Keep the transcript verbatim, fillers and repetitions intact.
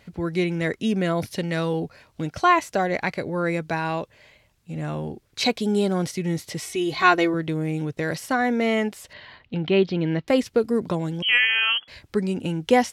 people were getting their emails to know when class started, I could worry about, you know, checking in on students to see how they were doing with their assignments, engaging in the Facebook group, going, bringing in guest